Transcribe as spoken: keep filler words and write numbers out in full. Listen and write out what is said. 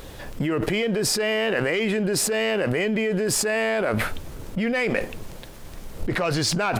European descent, of Asian descent, of Indian descent, of you name it. Because it's not